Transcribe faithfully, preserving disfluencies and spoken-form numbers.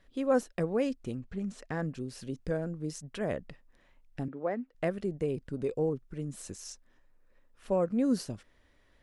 He was awaiting Prince Andrew's return with dread, and went every day to the old prince's for news of him.